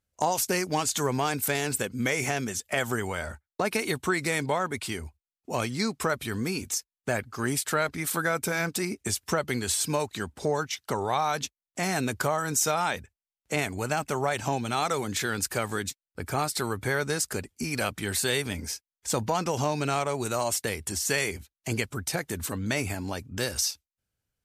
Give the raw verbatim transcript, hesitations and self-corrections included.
Allstate wants to remind fans that mayhem is everywhere, like at your pregame barbecue. While you prep your meats, that grease trap you forgot to empty is prepping to smoke your porch, garage, and the car inside. And without the right home and auto insurance coverage, the cost to repair this could eat up your savings. So bundle home and auto with Allstate to save and get protected from mayhem like this.